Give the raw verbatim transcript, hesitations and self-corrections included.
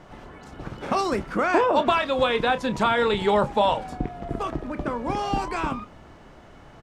Holy crap! Oh, by the way, that's entirely your fault. Fucked with the wrong um.